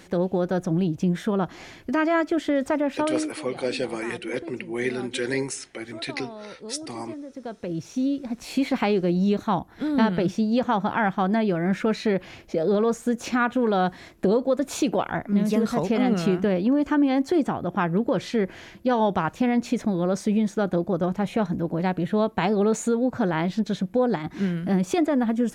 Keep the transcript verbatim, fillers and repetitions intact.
德国的总理已经说了，大家就是在这稍微。Etwas erfolgreicher war ihr Duett mit Waylon Jennings bei dem Titel Storm。这个北溪其实还有个一号，那北溪一号和二号，那有人说是俄罗斯掐住了德国的气管，那就是天然气。对，因为他们原来最早的话，如果是要把天然气从俄罗斯运输到德国的话，它需要很多国家，比如说白俄罗斯、乌克兰，甚至是波兰。嗯，现在呢，它就是